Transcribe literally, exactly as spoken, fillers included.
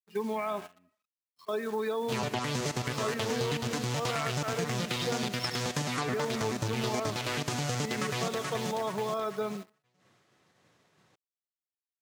جمعة خير يوم خير يوم طلعت عليه الشمس يوم الجمعة، فيه خلق الله آدم